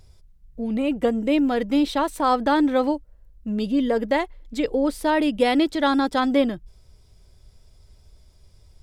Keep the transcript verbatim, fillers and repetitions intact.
उ'नें गंदे मर्दें शा सावधान र'वो। मिगी लगदा ऐ जे ओह् साढ़े गैह्‌ने चुराना चांह्‌दे न।